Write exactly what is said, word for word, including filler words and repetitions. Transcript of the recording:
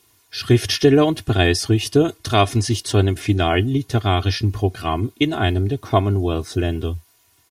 Schriftsteller und Preisrichter trafen sich zu einem finalen literarischen Programm in einem der Commonwealth-Länder.